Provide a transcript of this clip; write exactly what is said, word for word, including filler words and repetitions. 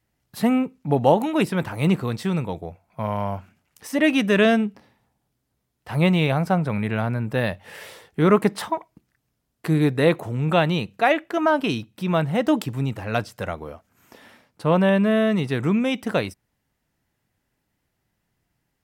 생, 뭐 먹은 거 있으면 당연히 그건 치우는 거고, 어, 쓰레기들은 당연히 항상 정리를 하는데, 요렇게 처, 그 내 공간이 깔끔하게 있기만 해도 기분이 달라지더라고요. 전에는 이제 룸메이트가 있,